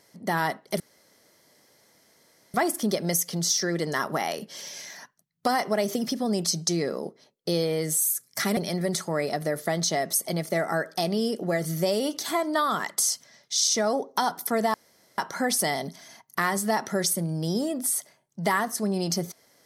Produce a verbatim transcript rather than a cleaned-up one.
that advice can get misconstrued in that way. But what I think people need to do is kind of an inventory of their friendships. And if there are any where they cannot show up for that, that person as that person needs, that's when you need to